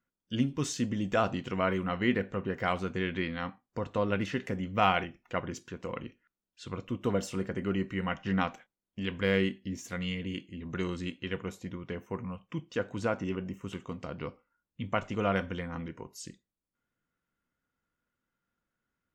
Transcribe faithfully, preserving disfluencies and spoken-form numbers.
L'impossibilità di trovare una vera e propria causa dell'edema portò alla ricerca di vari capri espiatori, soprattutto verso le categorie più emarginate. Gli ebrei, gli stranieri, gli lebbrosi e le prostitute furono tutti accusati di aver diffuso il contagio, in particolare avvelenando i pozzi.